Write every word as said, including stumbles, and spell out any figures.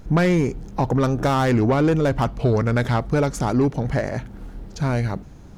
ไม่ออกกำลังกายหรือว่าเล่นอะไรผัดโผนนะครับเพื่อรักษารูปของแผลใช่ครับ